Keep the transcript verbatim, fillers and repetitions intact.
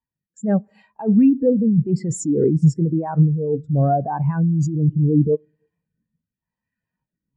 Now, a Rebuilding Better series is going to be out on the Hill tomorrow about how New Zealand can rebuild.